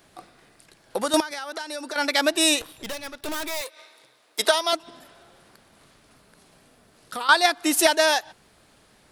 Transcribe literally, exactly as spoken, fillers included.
ඔබතුමාගේ අවධානය යොමු කරන්න කැමති ඉතින් ඔබතුමාගේ ඊටමත් කාලයක් තිස්සේ අද